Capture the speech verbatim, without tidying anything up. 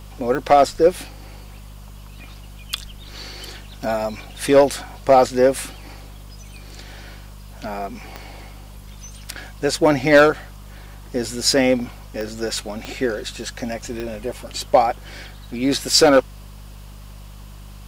motor positive, um, field positive. Um, this one here is the same as this one here. It's just connected in a different spot. We use the center